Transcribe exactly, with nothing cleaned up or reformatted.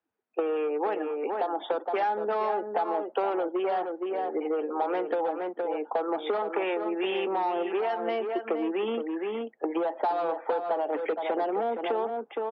que bueno, estamos sorteando, estamos todos los días, los días desde el momento, momento de conmoción que vivimos el viernes y que viví, el día sábado fue para reflexionar mucho,